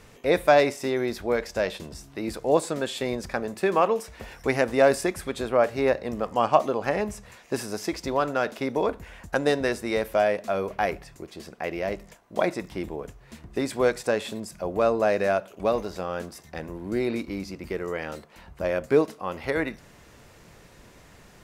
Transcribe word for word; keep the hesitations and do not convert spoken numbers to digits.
F A series workstations. These awesome machines come in two models. We have the oh six, which is right here in my hot little hands. This is a sixty-one note keyboard. And then there's the F A oh eight, which is an eighty-eight weighted keyboard. These workstations are well laid out, well designed, and really easy to get around. They are built on heritage